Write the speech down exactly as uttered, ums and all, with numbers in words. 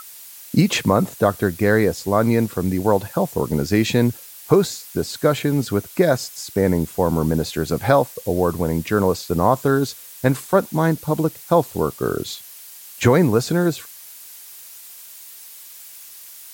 Each month, Doctor Gary Aslanyan from the World Health Organization hosts discussions with guests spanning former ministers of health, award-winning journalists and authors, and frontline public health workers. Join listeners